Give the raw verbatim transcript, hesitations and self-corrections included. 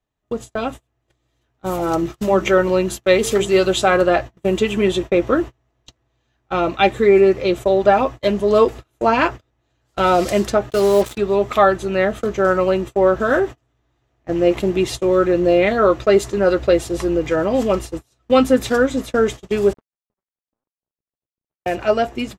with stuff. Um, more journaling space. Here's the other side of that vintage music paper. Um, I created a fold-out envelope flap um, and tucked a little few little cards in there for journaling for her. And they can be stored in there or placed in other places in the journal. Once it's, once it's hers, it's hers to do with. And I left these